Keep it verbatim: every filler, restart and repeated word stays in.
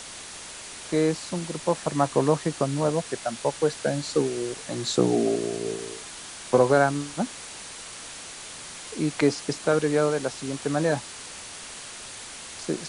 que es un grupo farmacológico nuevo que tampoco está en su, en su programa y que está abreviado de la siguiente manera.